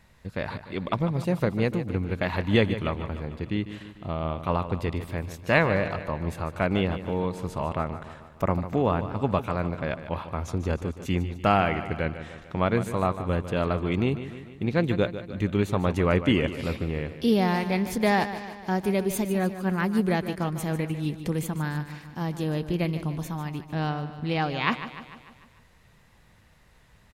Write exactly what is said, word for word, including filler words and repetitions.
ya kayak ya, apa maksudnya vibe-nya itu benar-benar kayak hadiah gitu lah aku rasain. Jadi uh, kalau aku jadi fans cewek atau misalkan nih aku seseorang perempuan, aku bakalan kayak wah langsung jatuh cinta gitu. Dan kemarin setelah aku baca lagu ini, ini kan juga ditulis sama J Y P ya lagunya ya. Iya, dan sudah uh, tidak bisa diragukan lagi berarti kalau misalnya udah ditulis sama uh, J Y P dan dikompos sama di, uh, beliau ya.